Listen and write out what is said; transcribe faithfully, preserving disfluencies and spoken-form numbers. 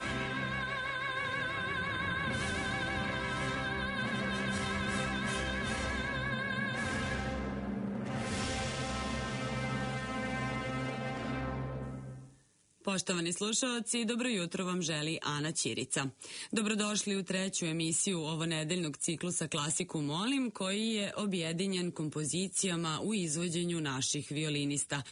Poštovani slušaoci, dobro jutro vam želi Ana Ćirica. Dobrodošli u treću emisiju ovonedeljnog ciklusa Klasiku molim, koji je objedinjen kompozicijama u izvođenju naših violinista